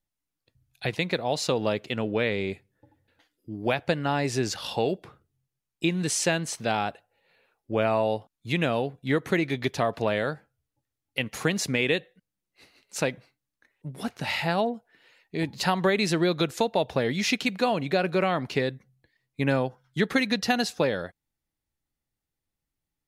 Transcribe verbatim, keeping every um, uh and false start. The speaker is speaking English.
I think it also, like, in a way, weaponizes hope in the sense that, well, you know, you're a pretty good guitar player and Prince made it. It's like, what the hell? Tom Brady's a real good football player. You should keep going. You got a good arm, kid. You know, you're a pretty good tennis player.